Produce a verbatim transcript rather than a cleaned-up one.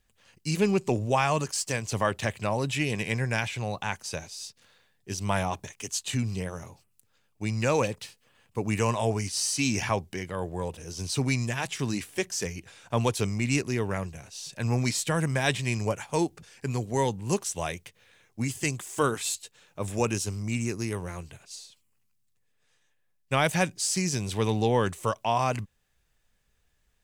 even with the wild extents of our technology and international access, is myopic. It's too narrow. We know it, but we don't always see how big our world is. And so we naturally fixate on what's immediately around us. And when we start imagining what hope in the world looks like, we think first of what is immediately around us. Now, I've had seasons where the Lord, for odd